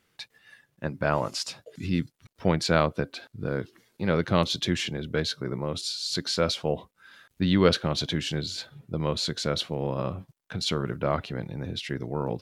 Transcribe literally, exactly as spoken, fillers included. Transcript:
and balanced. He points out that the you know the Constitution is basically the most successful. The U S Constitution is the most successful uh, conservative document in the history of the world.